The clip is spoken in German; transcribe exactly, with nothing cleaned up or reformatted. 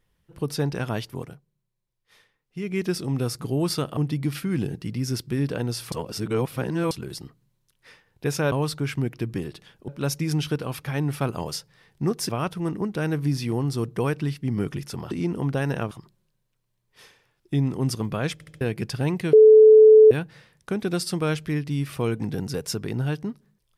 Prozent erreicht wurde. Hier geht es um das Große und die Gefühle, die dieses Bild eines Vorsitzenden auslösen. Deshalb ausgeschmückte Bild. Und lass diesen Schritt auf keinen Fall aus. Nutze Erwartungen und deine Vision so deutlich wie möglich zu machen, ihn um deine Erwartungen. In unserem Beispiel der Getränke könnte das zum Beispiel die folgenden Sätze beinhalten.